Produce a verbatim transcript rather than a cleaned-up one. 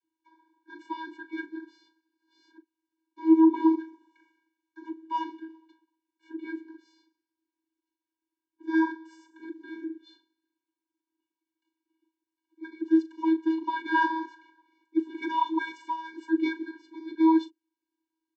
and find forgiveness. Overwhelming and abundant forgiveness. That's good news. Many at this point, though, might ask if we can always find forgiveness when we go astray.